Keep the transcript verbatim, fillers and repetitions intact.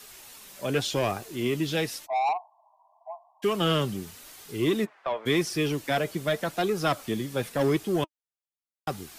olha só, ele já está funcionando. Ele talvez seja o cara que vai catalisar, porque ele vai ficar oito anos.